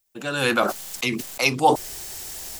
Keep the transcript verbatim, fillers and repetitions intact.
ก็เลยแบบไอ้ไอ้พวก